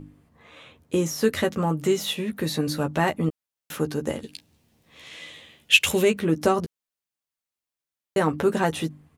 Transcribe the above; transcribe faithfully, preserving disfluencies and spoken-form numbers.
et secrètement déçue que ce ne soit pas une photo d'elle. Je trouvais que le tort de un peu gratuit